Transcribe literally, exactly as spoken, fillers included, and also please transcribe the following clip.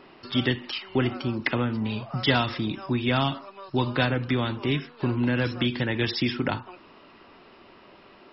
jidatti walitti hin qabamne jaa fi guyyaa waggaa rabbii waan ta'eef kun humna rabbii kan agarsiisudha.